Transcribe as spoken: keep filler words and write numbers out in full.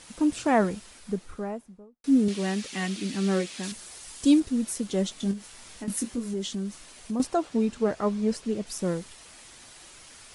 On the contrary, the press, both in England and in America, teemed with suggestions and suppositions, most of which were obviously absurd.